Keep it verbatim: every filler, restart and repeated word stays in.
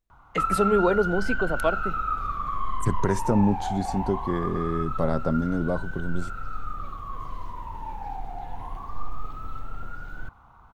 Es que son muy buenos músicos aparte. Se presta mucho, yo siento que para también el bajo, por ejemplo,